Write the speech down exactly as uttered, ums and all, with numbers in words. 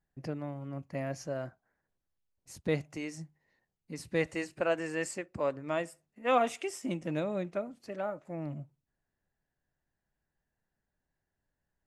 Eu não, não tenho essa expertise, expertise para dizer se pode, mas eu acho que sim, entendeu? Então, sei lá, com